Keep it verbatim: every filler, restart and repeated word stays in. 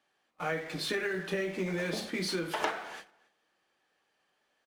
I considered taking this piece of